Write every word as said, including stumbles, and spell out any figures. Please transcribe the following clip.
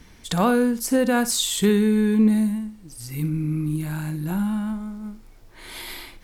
stolze das schöne Simjala.